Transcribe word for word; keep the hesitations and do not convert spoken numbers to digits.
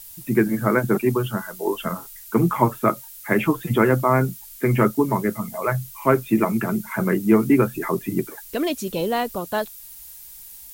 節嘅政策咧，就基本上係冇上去。咁確實係促使咗一班正在觀望嘅朋友咧，開始諗緊係咪要呢個時候置業嘅。咁你自己咧覺得